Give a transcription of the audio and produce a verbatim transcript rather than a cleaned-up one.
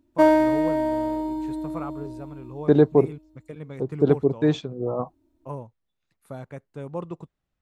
اللي هو السفر عبر الزمن، اللي هو تليبورت، بيتنقل من مكان لمكان، التليبورت اه التليبورتيشن ده. اه فكانت برضو كنت